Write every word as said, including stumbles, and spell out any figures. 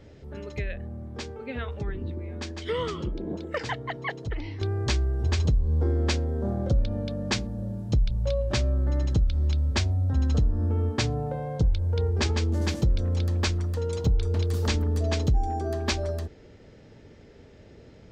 And look at look at how orange we are.